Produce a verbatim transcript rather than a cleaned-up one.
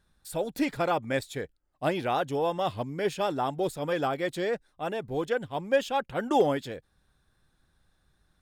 સૌથી ખરાબ મેસ છે. અહીં રાહ જોવામાં હંમેશા લાંબો સમય લાગે છે અને ભોજન હંમેશા ઠંડુ હોય છે.